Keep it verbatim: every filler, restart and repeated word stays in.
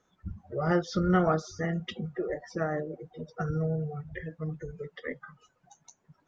While Sunna was sent into exile, it is unknown what happened to Betrek.